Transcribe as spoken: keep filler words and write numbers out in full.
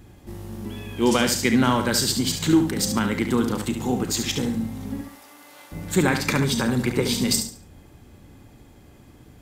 Du weißt genau, dass es nicht klug ist, meine Geduld auf die Probe zu stellen. Vielleicht kann ich deinem Gedächtnis